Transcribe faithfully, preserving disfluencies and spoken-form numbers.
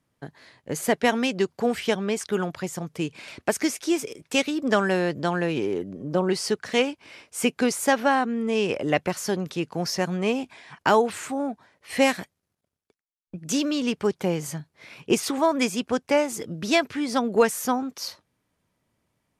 Heu, ça permet de confirmer ce que l'on pressentait. Parce que ce qui est terrible dans le dans le dans le secret, c'est que ça va amener la personne qui est concernée à, au fond, faire dix mille hypothèses et souvent des hypothèses bien plus angoissantes